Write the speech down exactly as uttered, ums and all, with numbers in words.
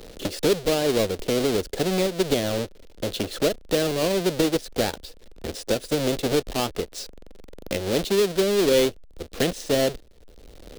She stood by while the tailor was cutting out the gown, and she swept down all the biggest scraps and stuffed them into her pockets. And when she was going away, the prince said,